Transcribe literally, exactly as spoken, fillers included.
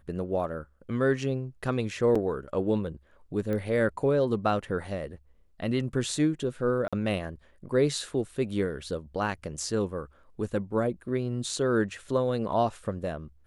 in the water. Emerging, coming shoreward, a woman, with her hair coiled about her head, and in pursuit of her a man, graceful figures of black and silver, with a bright green surge flowing off from them,